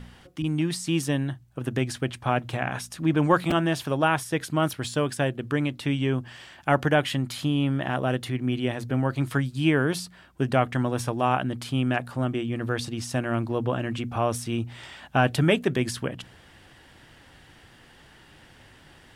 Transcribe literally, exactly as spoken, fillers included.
the new season of the Big Switch podcast. We've been working on this for the last six months. We're so excited to bring it to you. Our production team at Latitude Media has been working for years with Doctor Melissa Lott and the team at Columbia University Center on Global Energy Policy uh, to make the Big Switch.